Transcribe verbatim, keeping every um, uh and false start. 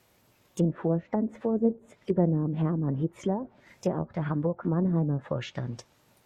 Den Vorstandsvorsitz übernahm Hermann Hitzler, der auch der Hamburg-Mannheimer vorstand.